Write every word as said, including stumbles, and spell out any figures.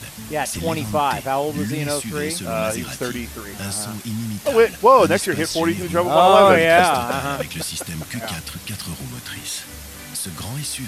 Yeah, twenty-five. How old was he in oh three? Uh, he was thirty-three. Uh-huh. Oh, wait. Whoa, next year hit forty in the Travel one eleven. Oh, yeah. Uh-huh.